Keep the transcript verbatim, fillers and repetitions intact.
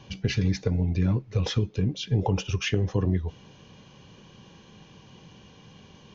especialista mundial del seu temps en construcció en formigó.